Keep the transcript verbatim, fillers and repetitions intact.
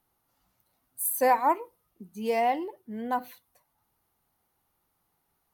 سعر ديال النفط.